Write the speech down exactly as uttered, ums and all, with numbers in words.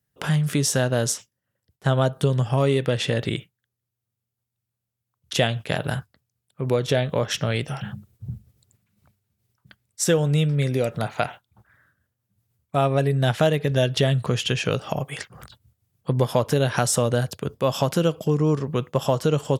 پنج فیصد از تمدن‌های بشری جنگ کردن و با جنگ آشنایی دارن. سه و نیم میلیارد نفر و اولین نفری که در جنگ کشته شد هابیل بود و به خاطر حسادت بود، به خاطر غرور بود، به خاطر خود